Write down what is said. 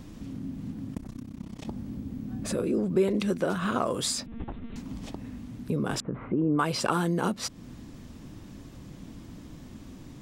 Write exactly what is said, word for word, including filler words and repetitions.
So you've been to the house. You must have seen my son upstairs.